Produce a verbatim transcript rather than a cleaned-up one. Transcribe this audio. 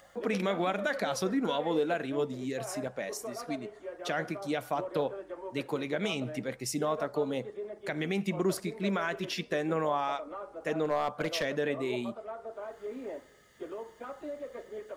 prima, guarda caso, di nuovo dell'arrivo di Irsina Pestis, quindi c'è anche chi ha fatto dei collegamenti, perché si nota come cambiamenti bruschi climatici tendono a, tendono a precedere dei,